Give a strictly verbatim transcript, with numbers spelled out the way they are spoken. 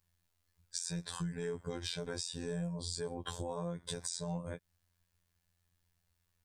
sept rue Léopold Chabassière, zéro trois, quatre cents Rennes.